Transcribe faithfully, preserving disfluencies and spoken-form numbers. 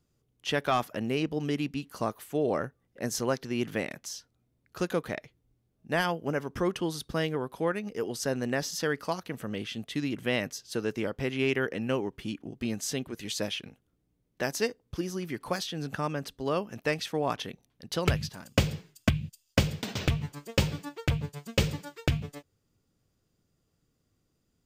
Check off Enable MIDI Beat Clock four and select the Advance. Click OK. Now, whenever Pro Tools is playing a recording, it will send the necessary clock information to the Advance so that the arpeggiator and note repeat will be in sync with your session. That's it. Please leave your questions and comments below, and thanks for watching. Until next time.